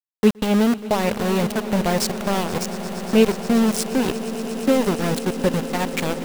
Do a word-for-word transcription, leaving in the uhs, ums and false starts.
We came in quietly and took them by surprise, made a clean sweep, killed the ones we couldn't capture,